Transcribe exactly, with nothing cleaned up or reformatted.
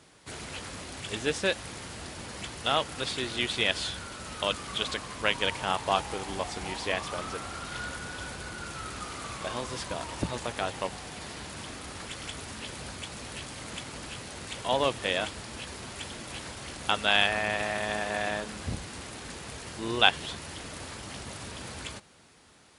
Is this it? No, this is U C S. Or just a regular car park with lots of U C S vans in. What the hell's this guy? What the hell's that guy from? All up here. And then... left.